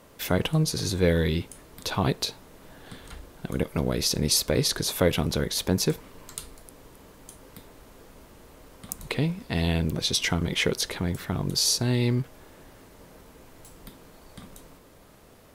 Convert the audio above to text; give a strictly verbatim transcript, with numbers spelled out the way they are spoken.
photons. This is very tight. And we don't want to waste any space because photons are expensive. Okay, and let's just try and make sure it's coming from the same.